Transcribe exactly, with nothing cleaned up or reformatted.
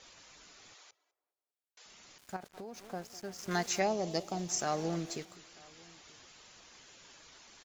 картошка с начала до конца лунтик